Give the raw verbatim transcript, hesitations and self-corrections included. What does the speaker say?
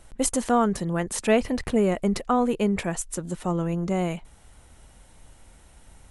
Mister Thornton went straight and clear into all the interests of the following day.